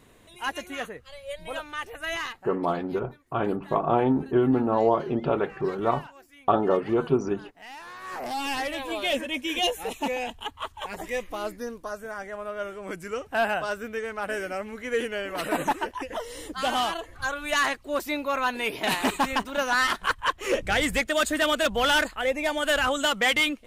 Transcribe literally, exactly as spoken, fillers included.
Gemeinde, einem Verein Ilmenauer Intellektueller, engagierte sich. আজকে পাঁচ দিন পাঁচ দিন আগে মনে এরকম হয়েছিল পাঁচ দিন থেকে মাঠে যান আর মুখই দেখি নাই মাঠে আর কোচিং করবার নেই দূরে যা গাইস দেখতে পাচ্ছ যে আমাদের বোলার আর এদিকে আমাদের রাহুল দা ব্যাটিং